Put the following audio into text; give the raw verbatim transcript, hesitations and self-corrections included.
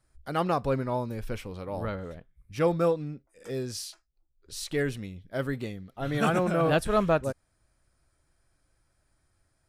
and I'm not blaming all on the officials at all. Right, right, right. Joe Milton is scares me every game. I mean, I don't know. That's what I'm about like, to